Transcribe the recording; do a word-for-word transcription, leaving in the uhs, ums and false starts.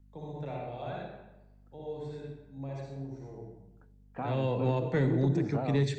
como trabalho ou você mais como jogo? É Cara, uma foi, uma foi muito pergunta que eu queria bizarro. te